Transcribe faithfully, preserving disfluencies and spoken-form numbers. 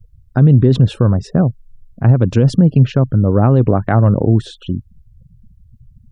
I'm in business for myself. I have a dressmaking shop in the Raleigh block out on O Street.